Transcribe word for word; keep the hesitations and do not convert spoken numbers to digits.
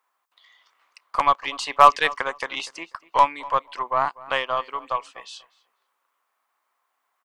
Com a principal tret característic hom hi pot trobar l'aeròdrom d'Alfés.